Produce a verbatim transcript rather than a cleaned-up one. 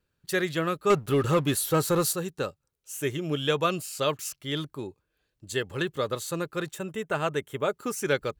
କର୍ମଚାରୀଜଣକ ଦୃଢ଼ ବିଶ୍ୱାସର ସହିତ ସେହି ମୂଲ୍ୟବାନ ସଫ୍ଟ ସ୍କିଲ୍‌କୁ ଯେଭଳି ପ୍ରଦର୍ଶନ କରିଛନ୍ତି ତାହା ଦେଖିବା ଖୁସିର କଥା।